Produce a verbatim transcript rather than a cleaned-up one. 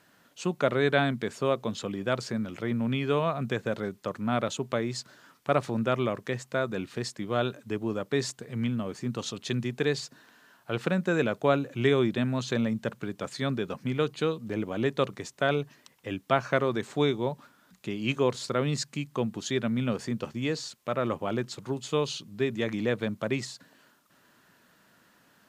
Su carrera empezó a consolidarse en el Reino Unido antes de retornar a su país para fundar la orquesta del Festival de Budapest en mil novecientos ochenta y tres, al frente de la cual le oiremos en la interpretación de dos mil ocho del ballet orquestal El pájaro de fuego, que Igor Stravinsky compusiera en mil novecientos diez para los ballets rusos de Diaghilev en París.